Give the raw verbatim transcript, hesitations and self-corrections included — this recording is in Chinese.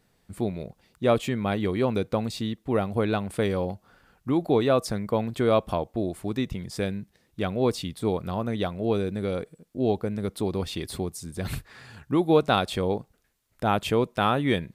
父母要去买有用的东西，不然会浪费哦。如果要成功，就要跑步、伏地挺身、仰卧起坐，然后那个仰卧的那个卧跟那个坐都写错字这样。如果打球，打球打远